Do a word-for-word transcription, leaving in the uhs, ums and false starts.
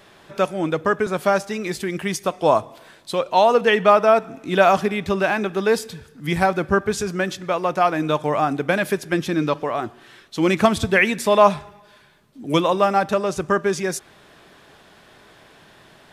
The purpose of fasting is to increase taqwa. So all of the ibadat, ila akhiri, till the end of the list, we have the purposes mentioned by Allah Ta'ala in the Quran, the benefits mentioned in the Quran. So when it comes to the Eid Salah, will Allah not tell us the purpose? Yes.